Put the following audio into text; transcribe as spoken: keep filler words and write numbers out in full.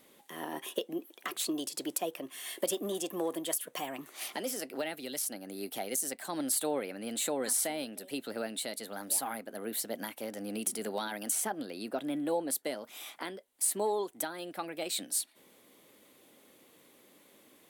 Uh, it action needed to be taken, but it needed more than just repairing. And this is, a, whenever you're listening in the U K, this is a common story. I mean, the insurer's Absolutely. saying to people who own churches, well, I'm yeah. sorry, but the roof's a bit knackered and you need to do the wiring. And suddenly you've got an enormous bill and small, dying congregations.